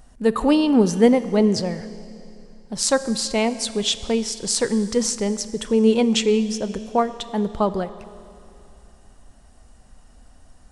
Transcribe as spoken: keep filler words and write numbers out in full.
The Queen was then at Windsor, a circumstance which placed a certain distance between the intrigues of the court and the public.